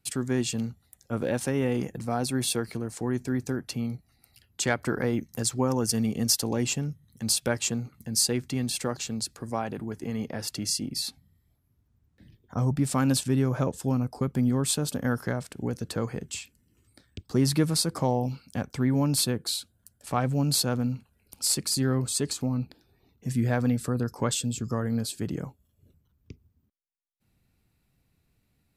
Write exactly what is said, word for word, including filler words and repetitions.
revision of F A A Advisory Circular forty-three thirteen, Chapter eight, as well as any installation, inspection, and safety instructions provided with any S T Cs. I hope you find this video helpful in equipping your Cessna aircraft with a tow hitch. Please give us a call at three one six, five one seven, six zero six one if you have any further questions regarding this video.